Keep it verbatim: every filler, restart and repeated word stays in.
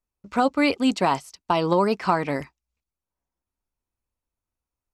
Appropriately Dressed by Lori Carter.